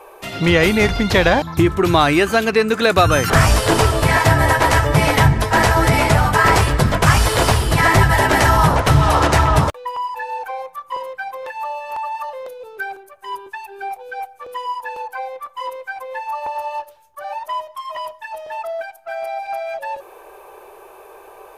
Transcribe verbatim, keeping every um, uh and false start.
మీ అయ్య నేర్పించాడా? ఇప్పుడు మా అయ్య సంగతి ఎందుకులే బాబాయ్.